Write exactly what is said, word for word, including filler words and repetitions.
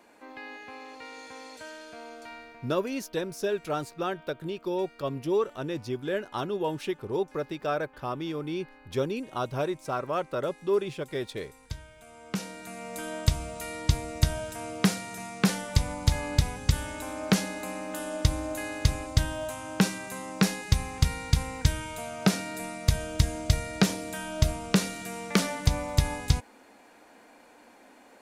નવી stem cell transplant તકનીકો કમજોર અને જીવલેણ આનુવંશિક રોગપ્રતિકારક ખામીઓની જનીન આધારિત સારવાર તરફ દોરી શકે છે.